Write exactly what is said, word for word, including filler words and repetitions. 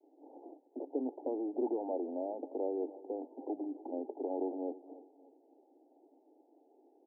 Chcemy stworzyć drugą marinę, która jest w części publicznej, którą również